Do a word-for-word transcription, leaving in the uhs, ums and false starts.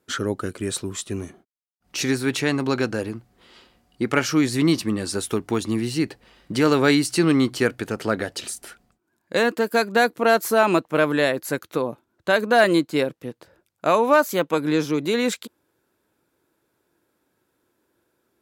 широкое кресло у стены. Чрезвычайно благодарен. И прошу извинить меня за столь поздний визит. Дело воистину не терпит отлагательств. Это когда к праотцам отправляется кто. Тогда не терпит. А у вас, я погляжу, делишки...